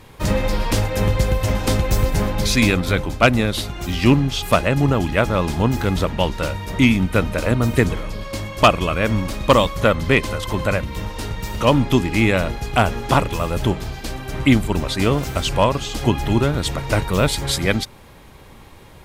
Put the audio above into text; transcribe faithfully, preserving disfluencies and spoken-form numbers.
Si ens acompanyes, junts farem una ullada al món que ens envolta i intentarem entendre'l. Parlarem, però també t'escoltarem. Com t'ho diria, en Parla de Tu. Informació, esports, cultura, espectacles, ciència...